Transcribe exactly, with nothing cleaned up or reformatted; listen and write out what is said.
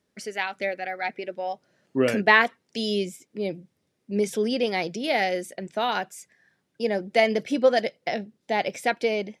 sources out there that are reputable, right. combat these, you know, misleading ideas and thoughts, you know, then the people that uh, that accepted